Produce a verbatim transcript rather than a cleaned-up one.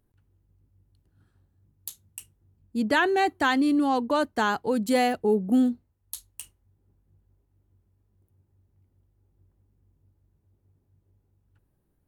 Ìdá mẹ́ta nínú ọgọ́ta ó jẹ́ ogún.